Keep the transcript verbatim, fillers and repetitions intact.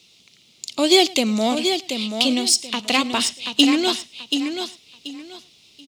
Odio el temor, odio el temor que nos atrapa y no nos, y no nos, y no nos